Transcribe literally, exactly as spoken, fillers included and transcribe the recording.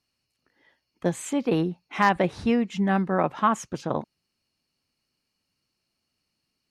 The city have a huge number of hospital.